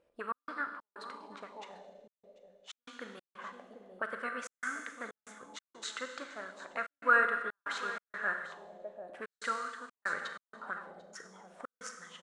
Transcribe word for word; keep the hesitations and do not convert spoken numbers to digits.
You will not pause to conjecture. She had been made happy by the very sound of the language which stood to her for every word of love she had heard. It restored her courage and confidence in their fullest measure.